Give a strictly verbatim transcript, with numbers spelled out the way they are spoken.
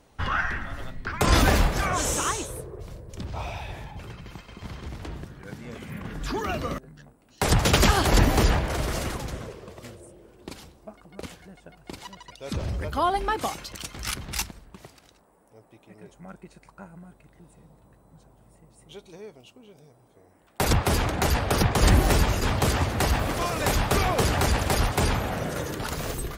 Trevor. Recalling my bot. ماركت تلقاها ماركت جات الهيفن. شكون جا الهيفن؟